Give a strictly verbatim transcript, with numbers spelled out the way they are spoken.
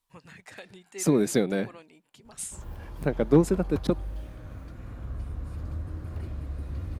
もうなんか似てそうでるすよね。ところに行きます。なんかどうせだってちょっ